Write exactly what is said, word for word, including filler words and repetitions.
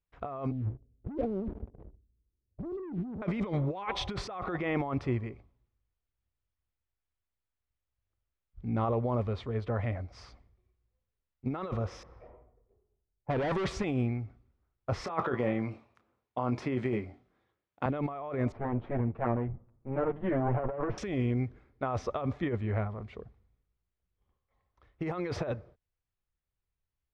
Um, have even watched a soccer game on T V? Not a one of us raised our hands. None of us had ever seen a soccer game on T V. I know my audience here in Cheatham County, none of you have ever seen, now a few of you have, I'm sure. He hung his head.